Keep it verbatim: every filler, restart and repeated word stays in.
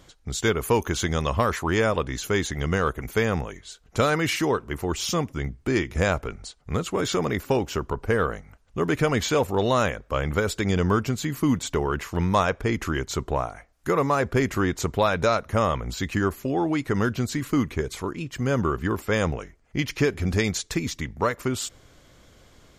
instead of focusing on the harsh realities facing American families. Time is short before something big happens, and that's why so many folks are preparing. They're becoming self-reliant by investing in emergency food storage from My Patriot Supply. Go to my patriot supply dot com and secure four-week emergency food kits for each member of your family. Each kit contains tasty breakfast,